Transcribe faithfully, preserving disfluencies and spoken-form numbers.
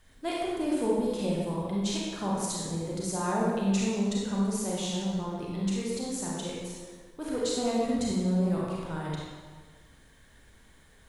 Let them therefore be careful and check constantly the desire of entering into conversation upon the interesting subjects with which they are continually occupied.